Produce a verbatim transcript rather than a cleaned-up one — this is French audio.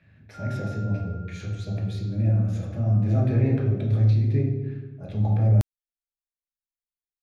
C'est vrai que c'est assez dangereux. Puis surtout, ça peut aussi donner un certain désintérêt pour une autre activité. Bah, ton copain va